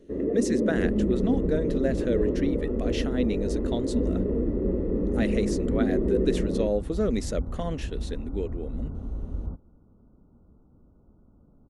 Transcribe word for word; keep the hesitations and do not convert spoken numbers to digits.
Missus Batch was not going to let her retrieve it by shining as a consoler. I hasten to add that this resolve was only subconscious in the good woman.